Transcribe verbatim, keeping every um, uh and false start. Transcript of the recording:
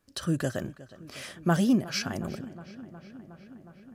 Trügerin. Marienerscheinungen.